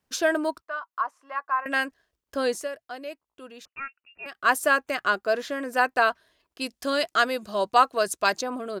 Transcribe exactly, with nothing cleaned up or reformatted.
प्रदुशण मुक्त आसल्या कारणान थंयसर अनेक टुरिस्टांचें आसा तें आकर्शण जाता की थंय आमी भोंवपाक वचपाचें म्हणून